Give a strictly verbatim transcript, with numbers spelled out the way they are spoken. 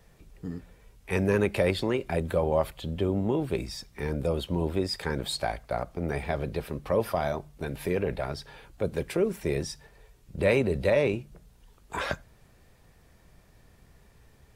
Mm. And then occasionally I'd go off to do movies, and those movies kind of stacked up, and they have a different profile than theater does. But the truth is, day to day,